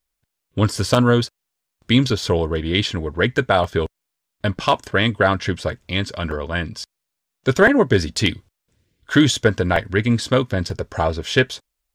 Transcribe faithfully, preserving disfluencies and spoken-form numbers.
Once the sun rose, beams of solar radiation would rake the battlefield and pop Thran ground troops like ants under a lens. The Thran were busy too. Crews spent the night rigging smoke vents at the prows of ships,